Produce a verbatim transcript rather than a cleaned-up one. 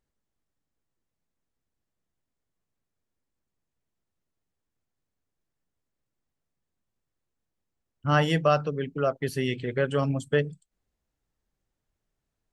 हाँ, ये बात तो बिल्कुल आपकी सही है कि अगर जो हम उस पे